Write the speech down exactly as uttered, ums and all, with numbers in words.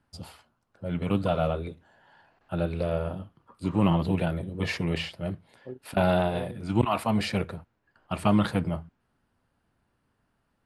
صف اللي بيرد على ال- على الزبون على طول، يعني وش لوش. تمام. اه. فالزبون قرفان من الشركه، قرفان من الخدمه.